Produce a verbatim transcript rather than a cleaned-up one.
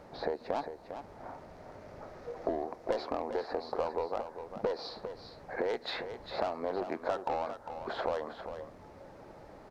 seča, u pesmama gdje se progova bez reći, samo melodiju kako on u svojim